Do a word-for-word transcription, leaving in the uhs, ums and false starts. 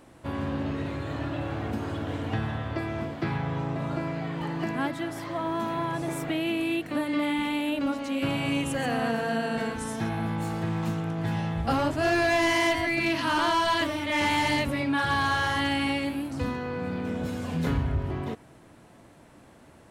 I just want to speak the name of Jesus over every heart and every mind.